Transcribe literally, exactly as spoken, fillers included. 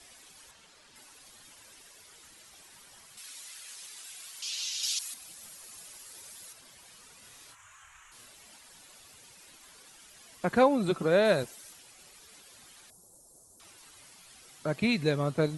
اكون ذكريات. اكيد لما انت